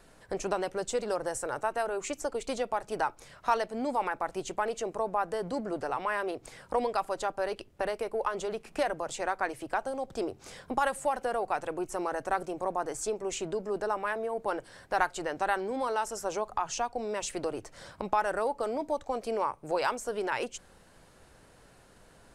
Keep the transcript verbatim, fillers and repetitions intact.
În ciuda neplăcerilor de sănătate, au reușit să câștige partida. Halep nu va mai participa nici în proba de dublu de la Miami. Românca făcea pereche, pereche cu Angelique Kerber și era calificată în optimi. Îmi pare foarte rău că a trebuit să mă retrag din proba de simplu și dublu de la Miami Open, dar accidentarea nu mă lasă să joc așa cum mi-aș fi dorit. Îmi pare rău că nu pot continua. Voiam să vin aici